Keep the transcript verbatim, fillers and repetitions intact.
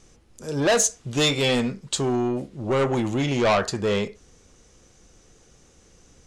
let's dig in to where we really are today.